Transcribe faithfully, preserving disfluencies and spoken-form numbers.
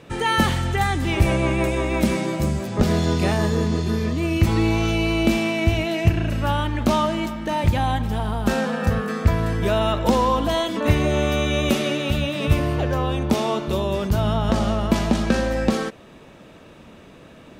Tähteni käyn yli virran voittajana ja olen vihdoin kotona.